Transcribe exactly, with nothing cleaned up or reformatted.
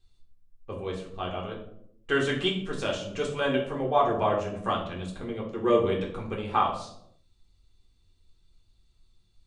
A voice replied out of it. There's a geek procession just landed from a water barge in front and is coming up the roadway to Company House.